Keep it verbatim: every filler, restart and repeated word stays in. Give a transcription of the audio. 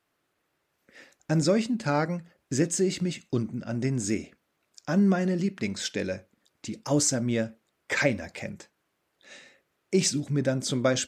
An solchen Tagen setze ich mich unten an den See, an meine Lieblingsstelle, die außer mir keiner kennt. Ich suche mir dann zum Beispiel